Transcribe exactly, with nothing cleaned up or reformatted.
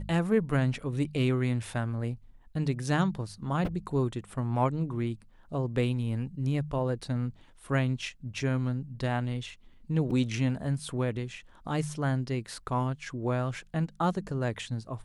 every branch of the Aryan family, and examples might be quoted from modern Greek, Albanian, Neapolitan, French, German, Danish, Norwegian and Swedish, Icelandic, Scotch, Welsh, and other collections of